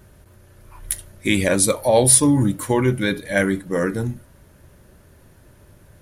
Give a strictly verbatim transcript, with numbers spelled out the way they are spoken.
He has also recorded with Eric Burdon.